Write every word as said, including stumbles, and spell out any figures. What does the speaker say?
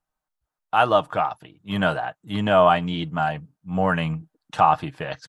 I love coffee. You know that. You know I need my morning coffee fix.